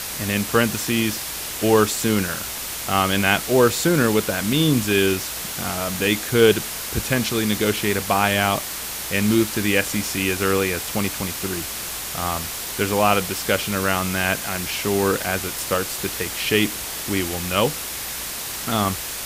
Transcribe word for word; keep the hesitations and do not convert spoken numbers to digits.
and in parentheses, or sooner. Um, and that or sooner, what that means is uh, they could potentially negotiate a buyout and move to the S E C as early as twenty twenty-three. Um, there's a lot of discussion around that. I'm sure as it starts to take shape, we will know. Um,